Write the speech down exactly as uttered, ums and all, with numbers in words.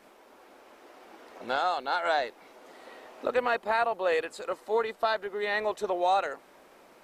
No, not right. Look at my paddle blade. It's at a forty-five degree angle to the water.